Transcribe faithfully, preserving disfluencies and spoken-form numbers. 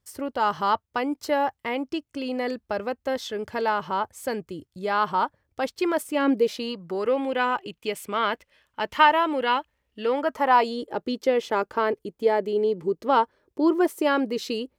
विस्तृताः पञ्च एण्टीक्लिनल् पर्वतशृङ्खलाः सन्ति, याः पश्चिमस्यां दिशि बोरोमुरा इत्यस्मात् अथारामुरा, लोङ्गथराई अपि च शाखान इत्यादीनि भूत्वा पूर्वस्यां दिशि